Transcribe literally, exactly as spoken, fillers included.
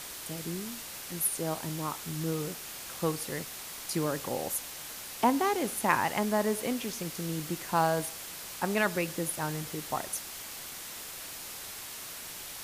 steady and still and not move closer to our goals. And that is sad, and that is interesting to me because I'm going to break this down in two parts.